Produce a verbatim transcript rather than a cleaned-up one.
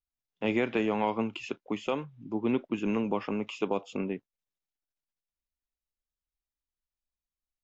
Әгәр дә яңагын кисеп куйсам, бүген үк үземнең башымны кисеп атсын, ди.